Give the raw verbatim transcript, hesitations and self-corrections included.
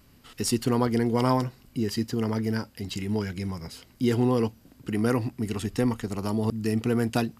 Existe una máquina en Guanábana y existe una máquina en Chirimoya, aquí en Matanzas. Y es uno de los primeros microsistemas que tratamos de implementar